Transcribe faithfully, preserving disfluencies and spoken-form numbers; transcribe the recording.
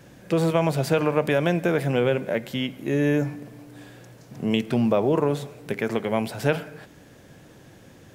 Entonces vamos a hacerlo rápidamente. Déjenme ver aquí eh, mi tumbaburros de qué es lo que vamos a hacer.